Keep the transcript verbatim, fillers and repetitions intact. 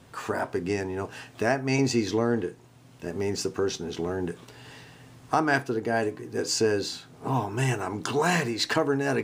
crap again, you know. That means he's learned it. That means the person has learned it. I'm after the guy that says, oh man, I'm glad he's covering that